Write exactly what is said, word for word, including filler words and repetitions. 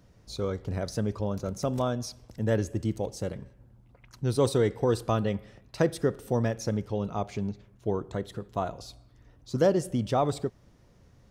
So it can have semicolons on some lines, and that is the default setting. There's also a corresponding TypeScript format semicolon option for TypeScript files. So that is the JavaScript.